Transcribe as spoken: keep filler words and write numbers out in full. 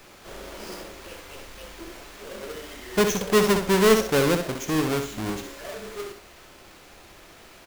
Хочет кушать пюрешку, а я хочу его съесть.